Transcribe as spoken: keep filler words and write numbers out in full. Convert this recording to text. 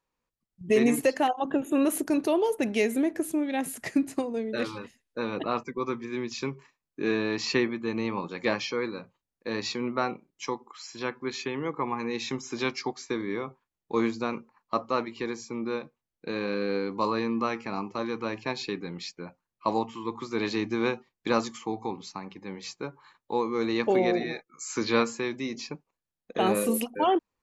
Benim Denizde kalma kısmında sıkıntı olmaz da gezme kısmı biraz sıkıntı olabilir. Evet, evet artık o da bizim için e, şey bir deneyim olacak. Yani şöyle, e, şimdi ben çok sıcaklığı şeyim yok ama hani eşim sıcağı çok seviyor. O yüzden hatta bir keresinde e, balayındayken, Antalya'dayken şey demişti. Hava otuz dokuz dereceydi ve birazcık soğuk oldu sanki demişti. O böyle yapı O gereği sıcağı sevdiği için e, şanssızlık var mı?